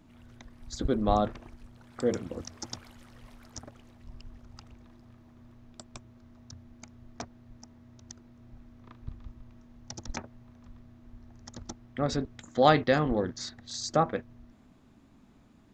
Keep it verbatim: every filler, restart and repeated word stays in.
Stupid mod. Creative mode. No, I said fly downwards. Stop it.